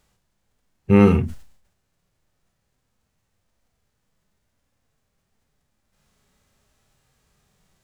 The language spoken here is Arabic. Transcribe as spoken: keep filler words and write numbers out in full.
امم.